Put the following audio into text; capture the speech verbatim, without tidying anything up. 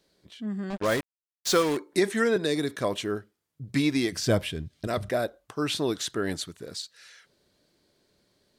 mm-hmm. right? So if you're in a negative culture, be the exception. And I've got personal experience with this.